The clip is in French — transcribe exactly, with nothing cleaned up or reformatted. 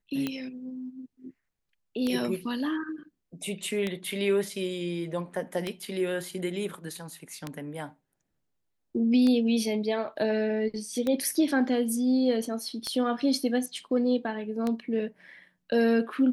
Et, euh, et Et euh, puis, voilà. tu, tu, tu lis aussi, donc tu as dit que tu lis aussi des livres de science-fiction, t'aimes bien. Oui, oui, j'aime bien. Euh, je dirais tout ce qui est fantasy, euh, science-fiction. Après, je sais pas si tu connais, par exemple, euh, Cruel